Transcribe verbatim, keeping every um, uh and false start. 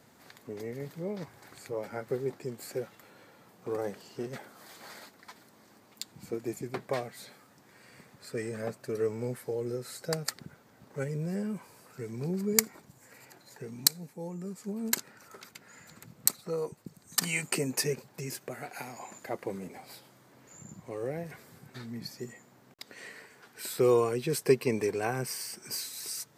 Here you go. So I have everything set right here. So this is the parts. So you have to remove all the stuff right now. Remove it. Remove all those ones. So you can take this part out. Couple minutes. Alright. Let me see. So I just taken the last